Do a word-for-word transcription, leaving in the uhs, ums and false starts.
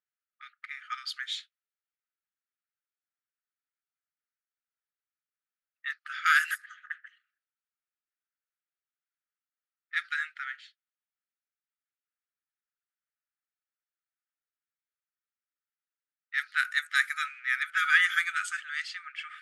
أوكي خلاص ماشي. اتفقنا. ابدأ أنت ماشي. ابدأ ابدأ كده، يعني ابدأ بأي حاجة بقى سهل ماشي ونشوف.